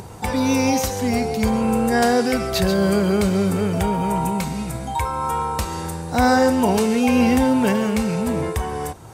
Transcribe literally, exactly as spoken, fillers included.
Be speaking out of turn. I'm only human.